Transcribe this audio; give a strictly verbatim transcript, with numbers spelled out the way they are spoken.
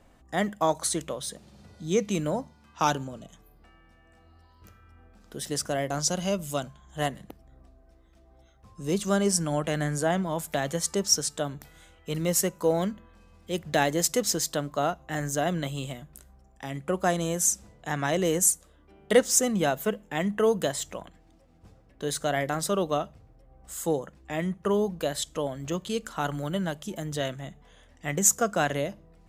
And oxytocin, ये तीनों hormone है। तो इसलिए इसका राइट आंसर है one, rennin. Which one is not an enzyme of digestive system, इनमें से कौन एक डाइजेस्टिव सिस्टम का एंजाइम नहीं है? एंट्रोकाइनेस, एमाइलेस, ट्रिप्सिन या फिर एंट्रोगैस्ट्रॉन। तो इसका राइट आंसर होगा फोर, एंट्रोगैस्ट्रॉन, जो कि एक हार्मोन है ना कि एंजाइम है, एंड इसका कार्य है